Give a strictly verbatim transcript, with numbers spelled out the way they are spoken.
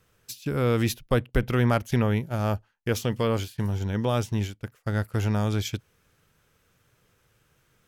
vystúpať Petrovi Marcinovi a ja som im povedal, že si ma že neblázni, že tak fakt akože naozaj, že